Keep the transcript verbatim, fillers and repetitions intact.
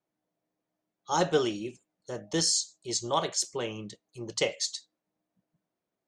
I believe that this is not explained in the text.